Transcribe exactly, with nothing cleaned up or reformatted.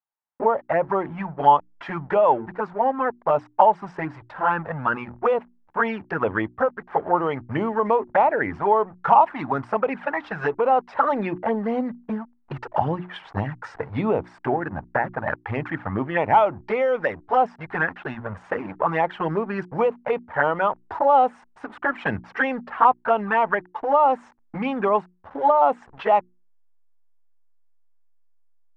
wherever you want to go, because Walmart Plus also saves you time and money with free delivery, perfect for ordering new remote batteries or coffee when somebody finishes it without telling you, and then you eat all your snacks that you have stored in the back of that pantry for movie night. How dare they? Plus, you can actually even save on the actual movies with a Paramount Plus subscription. Stream Top Gun Maverick plus Mean Girls plus Jack